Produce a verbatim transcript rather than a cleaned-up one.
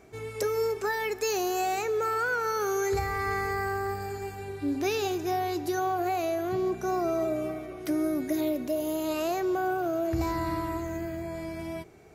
तू भर दे मौला, बेघर जो है उनको तू घर दे